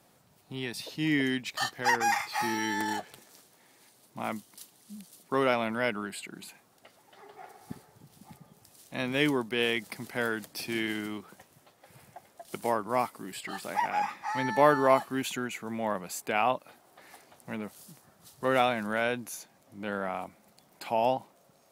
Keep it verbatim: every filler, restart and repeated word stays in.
He is huge compared to my Rhode Island red roosters. And they were big compared to the Barred Rock roosters I had. I mean, the Barred Rock roosters were more of a stout, where the Rhode Island reds, they're uh, tall.